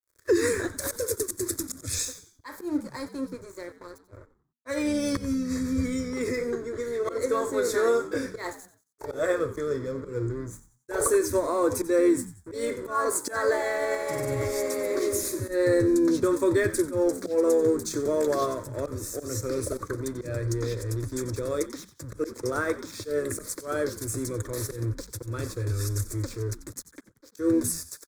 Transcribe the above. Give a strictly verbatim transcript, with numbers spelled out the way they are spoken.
I think I think you deserve one star. Hey, you give me one star for sure. Yes. I have a feeling I'm gonna lose. That's it for all today's Meatballs Challenge. And don't forget to go follow Chihuahua on, on her social media here. And if you enjoy, click like, share, and subscribe to see more content from my channel in the future. Cheers.